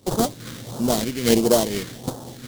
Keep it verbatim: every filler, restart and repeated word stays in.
Nah, he getting ready to get out of here.